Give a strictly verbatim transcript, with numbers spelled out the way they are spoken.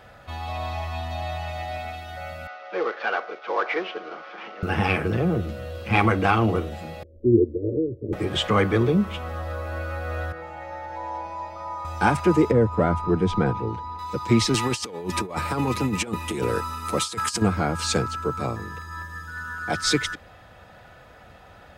They were cut up with torches and in the hair there, and hammered down with to destroy buildings. After the aircraft were dismantled, the pieces were sold to a Hamilton junk dealer for six and a half cents per pound. At sixty.